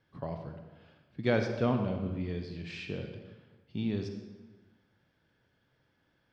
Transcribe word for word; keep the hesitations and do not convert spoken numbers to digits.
Crawford. If you guys don't know who he is, you should. He is